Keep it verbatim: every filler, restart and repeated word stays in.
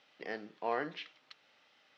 and orange